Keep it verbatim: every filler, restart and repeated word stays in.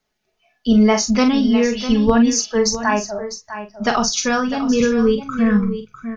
In less than a year he won his first title, the Australian middleweight crown.